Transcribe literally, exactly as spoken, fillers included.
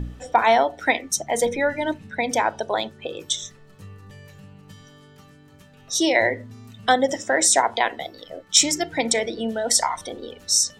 File Print, as if you were going to print out the blank page. Here, under the first drop-down menu, choose the printer that you most often use.